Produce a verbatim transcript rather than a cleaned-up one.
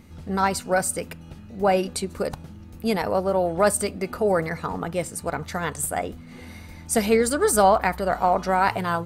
nice rustic way to put, you know, a little rustic decor in your home, I guess is what I'm trying to say. So here's the result after they're all dry, and I